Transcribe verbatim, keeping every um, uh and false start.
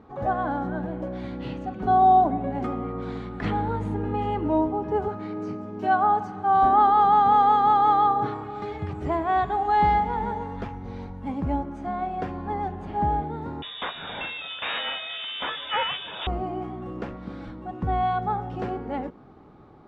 이제 몰래 가슴이 모두 찢겨져. 그대는 왜 내 곁에 있는데 왜 내만 기댈